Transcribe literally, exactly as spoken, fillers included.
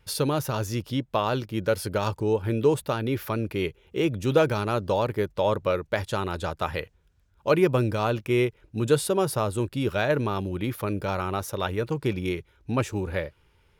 سماں سازی کی پال کی درسگاہ کو ہندوستانی فن کے ایک جداگانہ دور کے طور پر پہچانا جاتا ہے اور یہ بنگال کے مجسمہ سازوں کی غیر معمولی فنکارانہ صلاحیتوں کے لیے مشہور ہے۔